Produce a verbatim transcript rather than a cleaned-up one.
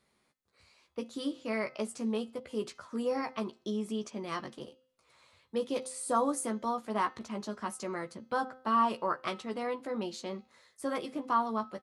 The key here is to make the page clear and easy to navigate. Make it so simple for that potential customer to book, buy, or enter their information so that you can follow up with